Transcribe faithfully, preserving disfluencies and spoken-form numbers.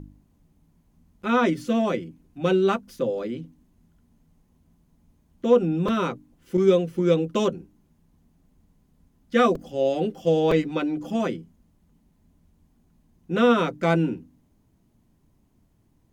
อ้ายซ้อยมันลักสอยต้นมากเฟืองเฟืองต้นเจ้าของคอยมันค่อยหน้ากัน